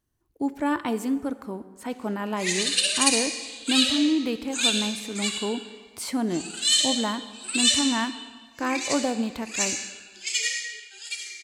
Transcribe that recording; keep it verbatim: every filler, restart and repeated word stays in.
उफ्रा आइजेंफोरखौ सायख'ना लायो आरो नोंथांनि दैथायहरनाय सुलुंखौ थिसनो, अब्ला नोंथाङा कार्ड अर्डारनि थाखाय